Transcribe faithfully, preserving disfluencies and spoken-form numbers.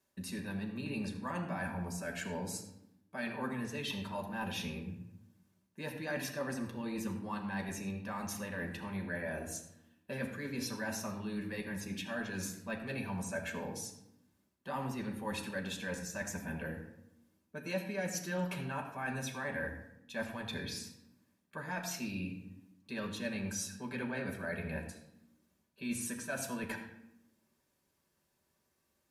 the two of them in meetings run by homosexuals by an organization called Mattachine. The F B I discovers employees of One Magazine, Don Slater and Tony Reyes. They have previous arrests on lewd vagrancy charges, like many homosexuals. Don was even forced to register as a sex offender. But the F B I still cannot find this writer, Jeff Winters. Perhaps he, Dale Jennings, will get away with writing it. He's successfully...